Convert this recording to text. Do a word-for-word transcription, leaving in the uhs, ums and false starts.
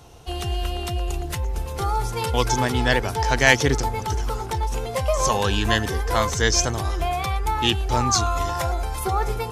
大人になれば輝けると思ってた。そういう夢見て完成したのは一般人ね。